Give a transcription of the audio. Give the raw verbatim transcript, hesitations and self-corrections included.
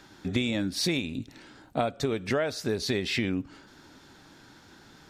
D N C uh, to address this issue.